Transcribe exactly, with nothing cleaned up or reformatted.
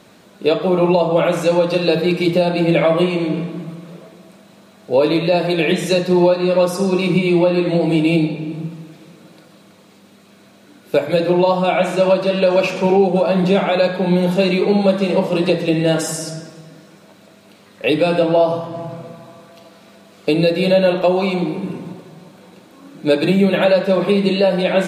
يقول الله عز وجل في كتابه العظيم: ولله العزة ولرسوله وللمؤمنين. فاحمدوا الله عز وجل واشكروه أن جعلكم من خير أمة أخرجت للناس. عباد الله، إن ديننا القويم مبني على توحيد الله عز وجل